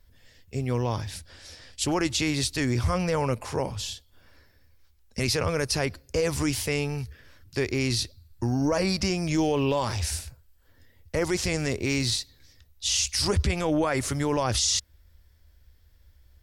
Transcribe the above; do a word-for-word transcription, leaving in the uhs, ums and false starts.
in your life. So what did Jesus do? He hung there on a cross and he said, I'm going to take everything that is raiding your life, everything that is stripping away from your life,